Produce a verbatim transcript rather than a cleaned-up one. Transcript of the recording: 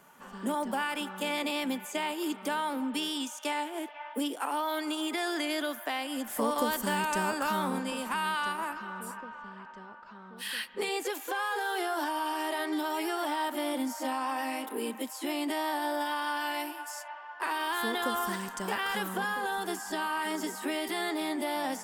Nobody can imitate, don't be scared. We all need a little faith for the lonely heart. Need to follow your heart, I know you have it inside. Read between the lines, I know. Gotta follow the signs, it's written in the